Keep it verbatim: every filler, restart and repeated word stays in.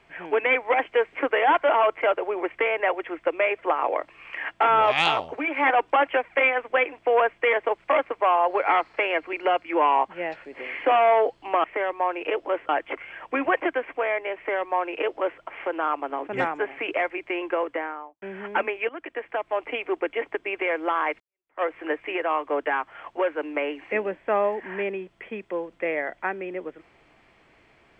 Mm-hmm. When they rushed us to the other hotel that we were staying at, which was the Mayflower, um, wow. uh, we had a bunch of fans waiting for us there. So first of all, we're our fans. We love you all. Yes, we do. So much ceremony. It was much. We went to the swearing-in ceremony. It was phenomenal, phenomenal. Just to see everything go down. Mm-hmm. I mean, you look at this stuff on T V, but just to be there live in person, to see it all go down, was amazing. There were so many people there. I mean, it was